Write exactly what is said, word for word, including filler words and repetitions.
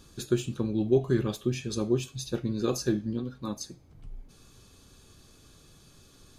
источником глубокой и растущей озабоченности Организации Объединенных Наций.